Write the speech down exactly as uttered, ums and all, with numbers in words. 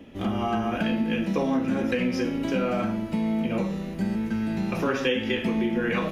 uh, and, and thorns and other things that, uh, you know, a first aid kit would be very helpful.